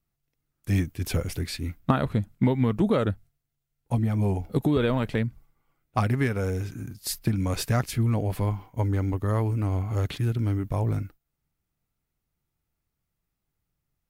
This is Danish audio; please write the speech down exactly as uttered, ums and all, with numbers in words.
Det, det tør jeg slet ikke sige. Nej, okay. Må, må du gøre det? Om jeg må... Og gå ud og lave en reklame? Nej, det vil jeg da stille mig stærkt tvivl over for, om jeg må gøre, uden at have klidret det med mit bagland.